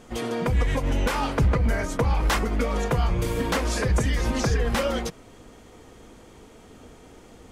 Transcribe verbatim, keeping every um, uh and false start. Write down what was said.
Motherfucking God, don't ask why. With thugs rock, we don't shed tears, we shed blood.